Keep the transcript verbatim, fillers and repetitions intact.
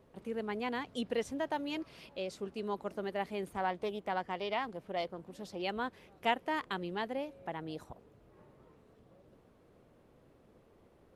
A partir de mañana, y presenta también eh, su último cortometraje en Zabaltegui Tabacalera, aunque fuera de concurso, se llama Carta a mi madre para mi hijo.